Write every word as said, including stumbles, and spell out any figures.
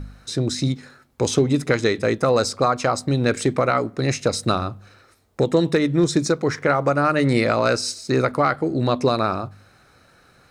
si musí posoudit každý. Tady ta lesklá část mi nepřipadá úplně šťastná. Po tom týdnu sice poškrábaná není, ale je taková jako umatlaná.